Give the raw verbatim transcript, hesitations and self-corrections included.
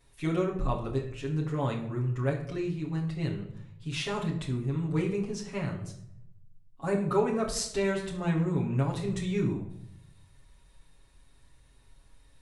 Fyodor Pavlovitch in the drawing-room directly he went in. He shouted to him, waving his hands, "I am going upstairs to my room, not into you."